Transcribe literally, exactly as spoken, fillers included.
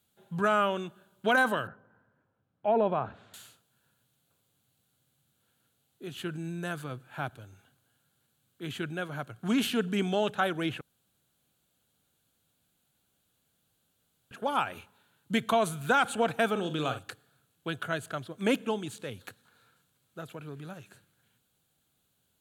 brown, whatever. All of us. It should never happen. It should never happen. We should be multiracial. Why? Because that's what heaven will be like when Christ comes. Make no mistake. That's what it will be like.